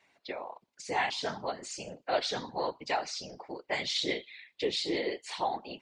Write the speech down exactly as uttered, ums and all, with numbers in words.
就虽然生活很辛呃生活比较辛苦，但是就是从一